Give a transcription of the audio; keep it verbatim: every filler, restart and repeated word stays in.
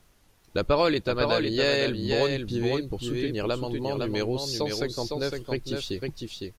La parole est à Madame Yaël Braun-Pivet pour soutenir l'amendement numéro cent cinquante-neuf rectifié.